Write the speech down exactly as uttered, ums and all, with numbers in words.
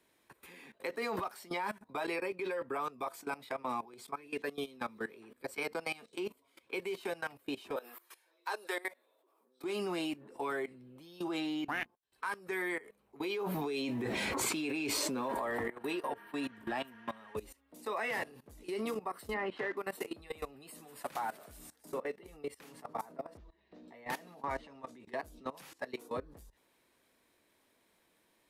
Ito yung box niya. Bali, regular brown box lang siya mga kuys. Makikita niyo yung number eight. Kasi ito na yung eighth edition ng Vision. Under Dwayne Wade or D-Wade. Under Way of Wade series, no? Or Way of Wade line mga kuys. So, ayan. Yan yung box niya. I-share ko na sa inyo yung mismong sapatos. So, ito yung mismong sapatos. Ayan. Mukha siyang mabigat, no? Sa likod.